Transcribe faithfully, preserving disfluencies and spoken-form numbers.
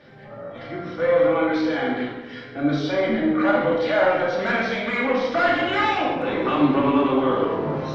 You fail to understand, and the same incredible terror that's menacing me will strike you! They come from another world.